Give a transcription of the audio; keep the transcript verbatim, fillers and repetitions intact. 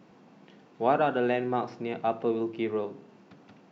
what are the landmarks near Upper Wilkie Road